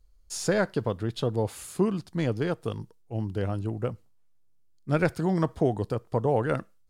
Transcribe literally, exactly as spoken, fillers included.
säker på att Richard var fullt medveten om det han gjorde. När rättegången har pågått ett par dagar